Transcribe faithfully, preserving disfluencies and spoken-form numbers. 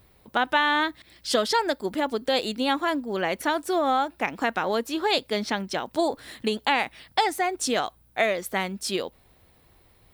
爸爸，手上的股票不对，一定要换股来操作哦，赶快把握机会，跟上脚步。零二二三九二三九。